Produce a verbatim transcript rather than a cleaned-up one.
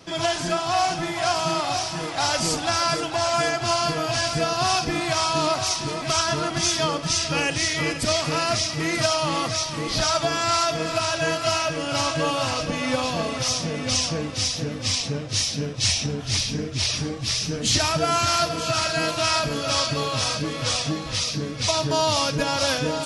اصلا ما امام رضا بیا، من میام ولی تو هم بیا، شب اول قبر آقا بیا، شب اول قبر آقا بیا با مادر